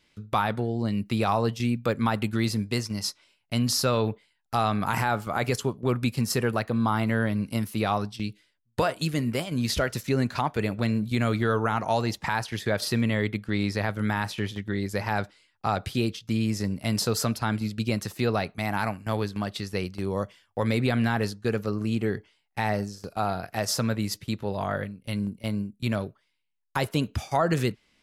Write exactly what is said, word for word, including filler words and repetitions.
Bible and theology, but my degree's in business. And so um, I have, I guess, what would be considered like a minor in, in theology. But even then, you start to feel incompetent when, you know, you're around all these pastors who have seminary degrees, they have their master's degrees, they have uh, P H Ds. And, and so sometimes you begin to feel like, man, I don't know as much as they do, or or maybe I'm not as good of a leader as uh, as some of these people are. And, and, and, you know, I think part of it